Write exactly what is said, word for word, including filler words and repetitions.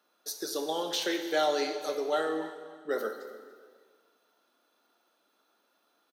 This is the long, straight valley of the Wairu River.